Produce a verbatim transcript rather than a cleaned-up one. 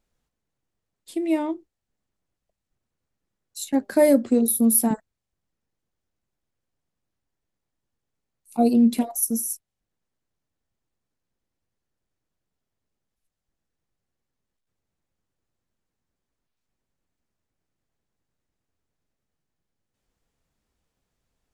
Kim ya? Şaka yapıyorsun sen. Ay imkansız.